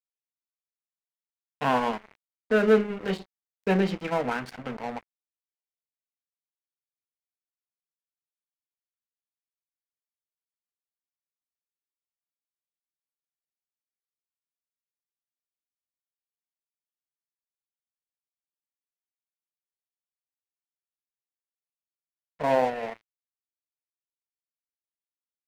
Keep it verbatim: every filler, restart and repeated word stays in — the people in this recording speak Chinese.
哦，那那那在那些地方玩成本高吗？哦，